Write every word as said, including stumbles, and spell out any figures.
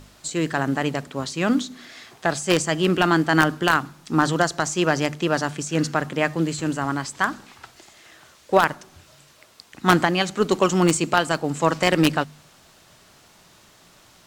i calendari d'actuacions. Tercer, seguir implementant el pla mesures passives i actives eficients per crear condicions de benestar. Quart, mantenir els protocols municipals de confort tèrmic